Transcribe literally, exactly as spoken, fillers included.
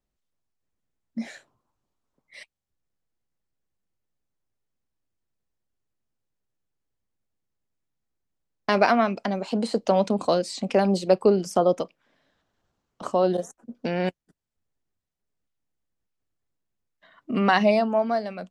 انا بقى ما انا ما بحبش الطماطم خالص، عشان كده مش باكل سلطة خالص. مم. ما هي ماما لما